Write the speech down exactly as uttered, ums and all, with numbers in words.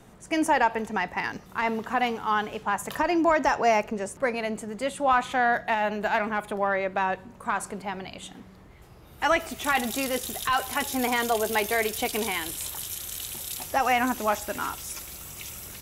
skin side up into my pan. I'm cutting on a plastic cutting board. That way I can just bring it into the dishwasher and I don't have to worry about cross-contamination. I like to try to do this without touching the handle with my dirty chicken hands. That way I don't have to wash the knobs.